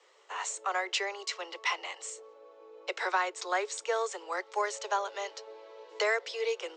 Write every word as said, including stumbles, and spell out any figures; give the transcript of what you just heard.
us on our journey to independence. It provides life skills and workforce development, therapeutic and